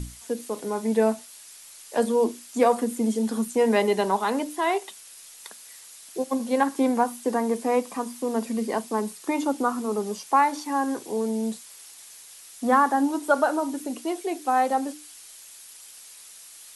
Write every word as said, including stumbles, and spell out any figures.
Outfits dort immer wieder. Also die Outfits, die dich interessieren, werden dir dann auch angezeigt. Und je nachdem, was dir dann gefällt, kannst du natürlich erstmal einen Screenshot machen oder so speichern. Und ja, dann wird es aber immer ein bisschen knifflig, weil dann bist